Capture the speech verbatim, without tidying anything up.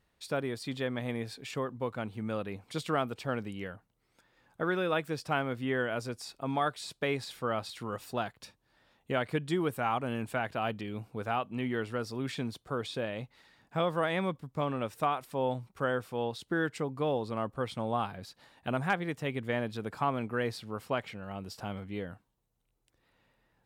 study of C J Mahaney's short book on humility, just around the turn of the year. I really like this time of year as it's a marked space for us to reflect. Yeah, I could do without, and in fact I do, without New Year's resolutions per se. However, I am a proponent of thoughtful, prayerful, spiritual goals in our personal lives, and I'm happy to take advantage of the common grace of reflection around this time of year.